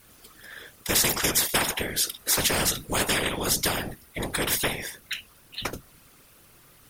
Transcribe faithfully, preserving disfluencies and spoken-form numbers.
This includes factors such as whether it was done in good faith.